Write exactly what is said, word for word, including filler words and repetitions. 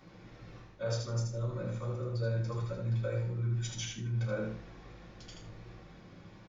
Erstmals nahmen ein Vater und seine Tochter an den gleichen Olympischen Spielen teil.